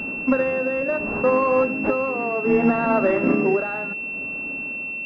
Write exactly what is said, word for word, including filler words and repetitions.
Hombre de las ocho, bienaventurado.